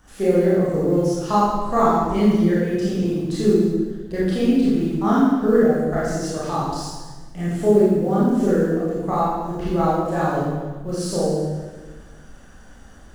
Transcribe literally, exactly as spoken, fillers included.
failure of the world's hop crop in the year eighteen eighty-two, there came to be unheard of prices for hops, and fully one-third of the crop of the Pirawa Valley was sold